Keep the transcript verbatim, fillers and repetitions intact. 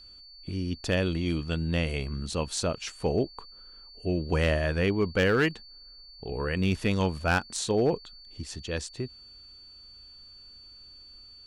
He tell you the names of such folk, or where they were buried, or anything of that sort?" he suggested.